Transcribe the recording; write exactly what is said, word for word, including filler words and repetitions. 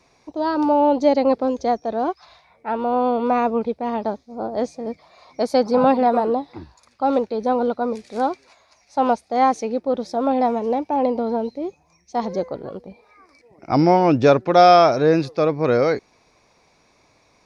तो आम जेरेंगे पंचायतर आम माँ बुढ़ी पहाड़ एस एसएचजी महिला माने कमिटी जंगल कमिटीर समस्ते आसिक पुरुष महिला माने पानी दौरान साहाय्य कर आम जरपड़ा रेंज तरफ